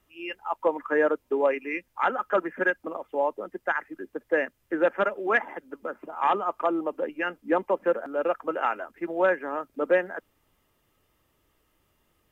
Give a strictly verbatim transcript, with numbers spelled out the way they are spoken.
أقوى من خيار الدويلي على الأقل بفرق من الأصوات. وأنت بتعرفي بالاستفتاء إذا فرق واحد بس على الأقل مبدئيا ينتصر الرقم الأعلى في مواجهة ما بين